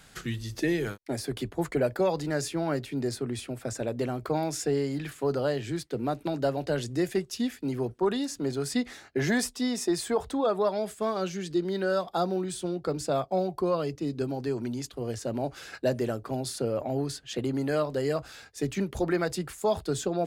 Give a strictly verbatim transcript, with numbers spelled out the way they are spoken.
fluidité. Ce qui prouve que la coordination est une des solutions face à la délinquance et il faudrait juste maintenant davantage d'effectifs niveau police, mais aussi justice et surtout avoir enfin un juge des mineurs à Montluçon, comme ça a encore été demandé au ministre récemment. La délinquance en hausse chez les mineurs, d'ailleurs, c'est une problématique forte, sûrement